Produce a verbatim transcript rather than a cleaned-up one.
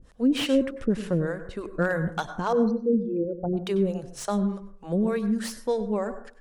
We should prefer to earn a thousand a year by doing some more useful work